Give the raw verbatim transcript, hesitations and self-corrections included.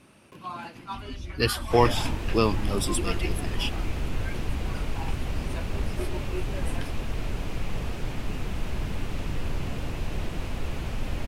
This horse will nose his way to the finish.